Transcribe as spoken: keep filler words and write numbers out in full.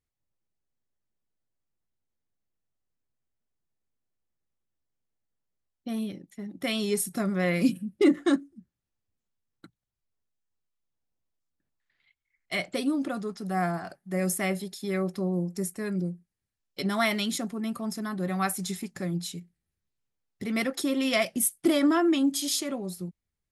Tem, tem tem isso também. É, tem um produto da, da Elseve que eu tô testando. Não é nem shampoo nem condicionador, é um acidificante. Primeiro que ele é extremamente cheiroso.